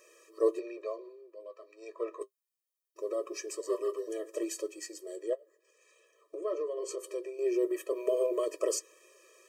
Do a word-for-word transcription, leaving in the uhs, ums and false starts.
rodinný dom, bolo tam niekoľko škoda, tuším sa zhodlo nejak tristo tisíc médiá. Uvažovalo sa vtedy, že by v tom mohol mať prst